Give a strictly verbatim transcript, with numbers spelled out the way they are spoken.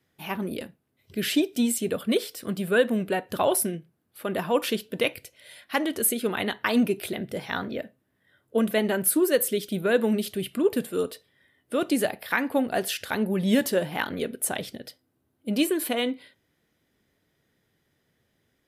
Hernie. Geschieht dies jedoch nicht und die Wölbung bleibt draußen von der Hautschicht bedeckt, handelt es sich um eine eingeklemmte Hernie. Und wenn dann zusätzlich die Wölbung nicht durchblutet wird, wird diese Erkrankung als strangulierte Hernie bezeichnet. In diesen Fällen